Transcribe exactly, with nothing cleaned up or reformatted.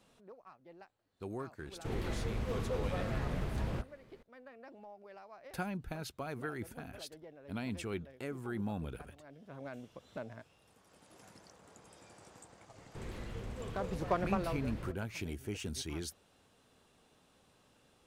The workers to oversee what's going on. Time passed by very fast, and I enjoyed every moment of it. Maintaining production efficiency is